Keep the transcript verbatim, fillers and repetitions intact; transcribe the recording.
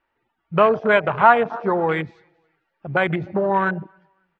Those who have the highest joys, a baby's born,